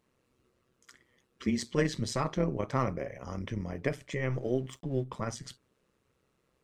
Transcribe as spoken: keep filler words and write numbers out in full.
Please place Misato Watanabe onto my Def Jam Old School Classics